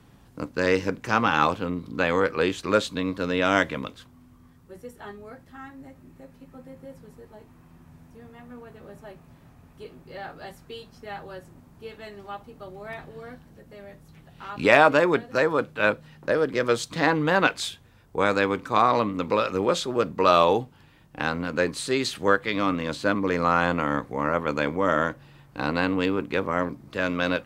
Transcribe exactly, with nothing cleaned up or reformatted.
that they had come out and they were at least listening to the arguments. Was this on work time that, that people did this? Was it like, do you remember whether it was like get, uh, a speech that was given while people were at work, that they were Yeah, they would, they would, uh, they would give us ten minutes where they would call them, the, bl the whistle would blow, and they'd cease working on the assembly line or wherever they were, and then we would give our ten minute